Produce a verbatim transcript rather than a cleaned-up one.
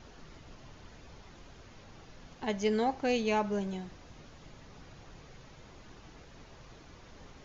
одинокая яблоня